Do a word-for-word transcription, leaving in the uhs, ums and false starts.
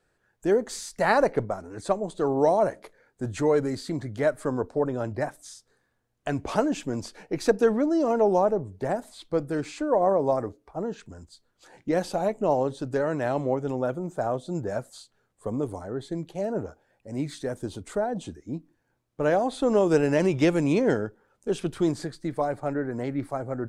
They're ecstatic about it. It's almost erotic, the joy they seem to get from reporting on deaths and punishments, except there really aren't a lot of deaths, but there sure are a lot of punishments. Yes, I acknowledge that there are now more than eleven thousand deaths from the virus in Canada, and each death is a tragedy. But I also know that in any given year, there's between six thousand five hundred and eight thousand five hundred